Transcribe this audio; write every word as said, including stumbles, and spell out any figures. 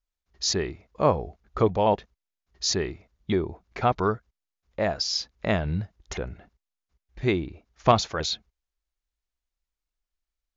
C O cobalt, C U copper, S N tin, P phosphorus.